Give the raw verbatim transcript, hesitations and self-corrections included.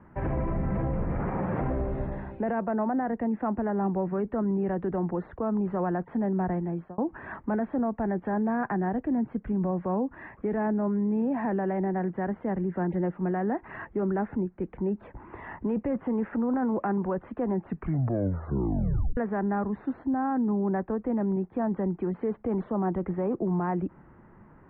Miarabanao manaraka ny fampalalam-baovao eto amin'ny Radio Don Bosco amin'izao alatsinainy maraina izao. Manasanao mpanajana anaraka ny antsiprim-baovao irahanao amin'ny halalaina nalajara sy arlivandrina efa malala eo amin'ny lafiny teknika. Ny pejy ny finoana no anomboantsika ny antsiprim-baovao. Lazarina Rososina no natao teny amin'ny kianjan'ny diosesy teny Soamandrakizay Omaly.